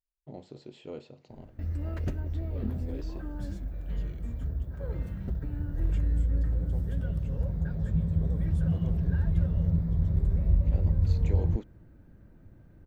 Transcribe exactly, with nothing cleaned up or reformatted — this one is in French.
Bon, ça c'est sûr et certain. Ouais. Bon, bah, écoute, on va, on va essayer. Ça c'est compliqué, faut surtout pas. Moi je, je m'étais longtemps parce que tu vois, on s'était dit bah non, mais c'est pas grave, je vais écouter, euh, de toute façon. Ah non, si tu reposes